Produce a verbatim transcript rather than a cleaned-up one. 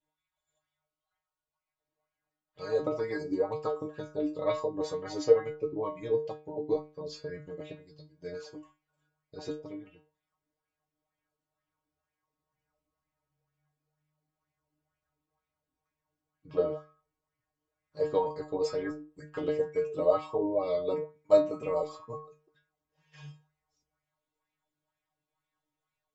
No, y aparte que, digamos, estar con gente del trabajo no son necesariamente tus amigos tampoco, pues, entonces me imagino que también debe ser, debe ser terrible. Claro, es como, es como salir con la gente del trabajo a hablar mal de trabajo.